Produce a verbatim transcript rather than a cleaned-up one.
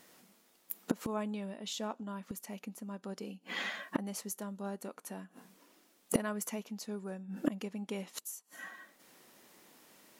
Before I knew it, a sharp knife was taken to my body, and this was done by a doctor. Then I was taken to a room and given gifts.